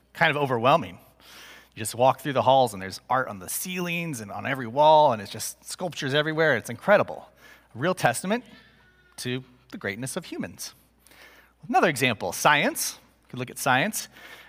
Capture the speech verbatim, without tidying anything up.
kind of overwhelming. You just walk through the halls and there's art on the ceilings and on every wall, and it's just sculptures everywhere. It's incredible. A real testament to the greatness of humans. Another example, science. You could look at science.